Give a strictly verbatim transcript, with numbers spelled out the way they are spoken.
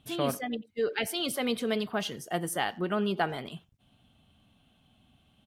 I think, you sent me too, I think you sent me too many questions at the set. We don't need that many.